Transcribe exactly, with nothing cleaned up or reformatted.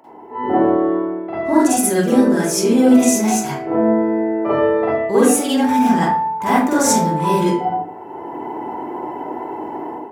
本日の業務は終了いたしました。お急ぎの方は担当者のメール